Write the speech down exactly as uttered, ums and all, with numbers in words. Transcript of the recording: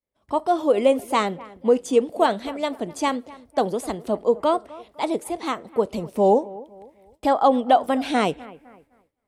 Có cơ hội lên sàn mới chiếm khoảng hai mươi lăm phần trăm tổng số sản phẩm ô cốp đã được xếp hạng của thành phố. Theo ông Đậu Văn Hải,